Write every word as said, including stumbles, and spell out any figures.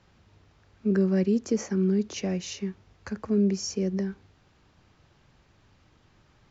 говорите со мной чаще как вам беседа